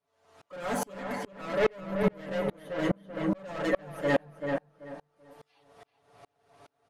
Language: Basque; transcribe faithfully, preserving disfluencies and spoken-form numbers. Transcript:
Kroaziak aurrera egin jarraitu zuen denbora horretan zehar.